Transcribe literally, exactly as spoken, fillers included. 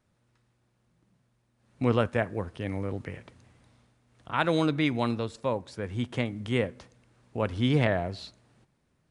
We'll let that work in a little bit. I don't want to be one of those folks that he can't get what he has